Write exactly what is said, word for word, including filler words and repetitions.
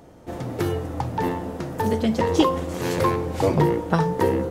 Kita cuci. Bang. Bang.